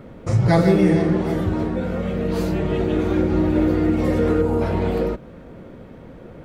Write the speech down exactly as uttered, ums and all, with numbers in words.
काफी नहीं है।